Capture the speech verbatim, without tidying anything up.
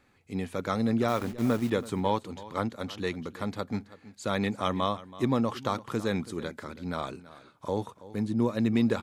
in den vergangenen Jahren immer wieder zu Mord- und Brandanschlägen bekannt hatten, seien in Armagh immer noch stark präsent, so der Kardinal, auch wenn sie nur eine Minderheit